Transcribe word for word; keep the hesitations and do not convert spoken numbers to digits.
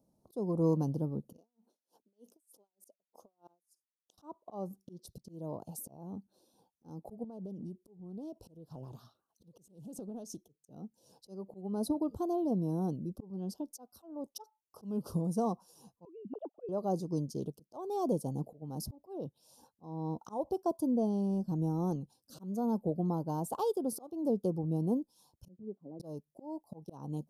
적으로 만들어 볼게요. Make a slice across top of each potato 했어요. 어, 고구마의 맨 윗부분에 배를 갈라라. 이렇게 해석을 할 수 있겠죠. 저희가 고구마 속을 파내려면 윗부분을 살짝 칼로 쫙 금을 그어서 걸려가지고 이제 이렇게 떠내야 되잖아요. 고구마 속을. 어, 아웃백 같은 데 가면 감자나 고구마가 사이드로 서빙될 때 보면은 배속이 갈라져 있고 거기 안에